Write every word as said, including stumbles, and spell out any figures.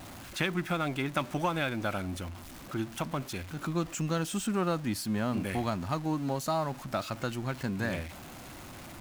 제일 불편한 게 일단 보관해야 된다라는 점. 그게 첫 번째. 그거 중간에 수수료라도 있으면 네. 보관하고 뭐 쌓아놓고 다 갖다 주고 할 텐데 네.